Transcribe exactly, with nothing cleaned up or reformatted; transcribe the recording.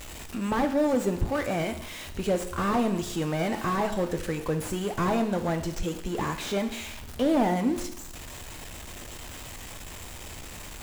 My role is important because I am the human, I hold the frequency, I am the one to take the action, and